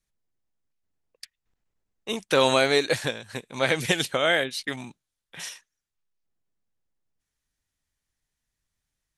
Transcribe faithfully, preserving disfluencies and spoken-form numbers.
Então, mas, mel- mas é melhor, acho que.